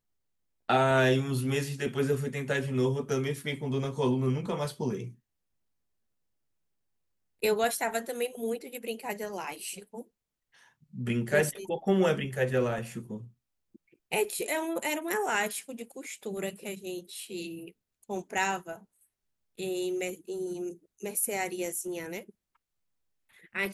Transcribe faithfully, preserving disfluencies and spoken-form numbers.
Aí, uns meses depois, eu fui tentar de novo. Eu também fiquei com dor na coluna, nunca mais pulei. Eu gostava também muito de brincar de elástico. Não Brincar de... sei. Como é brincar de elástico? É, ti- é um- era um elástico de costura que a gente comprava em, mer- em merceariazinha, né?